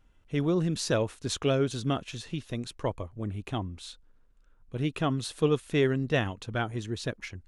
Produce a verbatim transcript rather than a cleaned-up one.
He will himself disclose as much as he thinks proper when he comes, but he comes full of fear and doubt about his reception.